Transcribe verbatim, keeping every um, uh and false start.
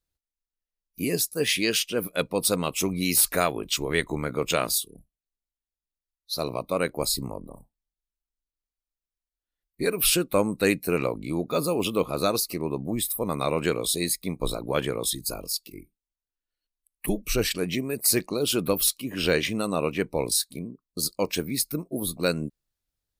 Jesteś jeszcze w epoce maczugi i skały, człowieku mego czasu. Salvatore Quasimodo. Pierwszy tom tej trylogii ukazał żydohazarskie ludobójstwo na narodzie rosyjskim po zagładzie Rosji carskiej. Tu prześledzimy cykle żydowskich rzezi na narodzie polskim z oczywistym uwzględnieniem